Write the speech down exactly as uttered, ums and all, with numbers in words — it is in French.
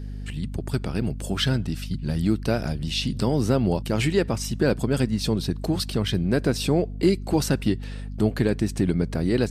Julie pour préparer mon prochain défi, la Iota à Vichy, dans un mois. Car Julie a participé à la première édition de cette course qui enchaîne natation et course à pied. Donc elle a testé le matériel,